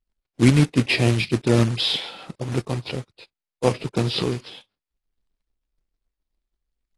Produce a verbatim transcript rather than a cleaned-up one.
we need to change the terms of the contract or to cancel it.